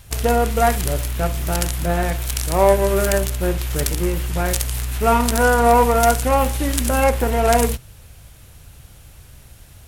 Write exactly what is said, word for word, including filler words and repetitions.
The black duck got back back, all over and spread spread his back, flung her over across his back to the leg.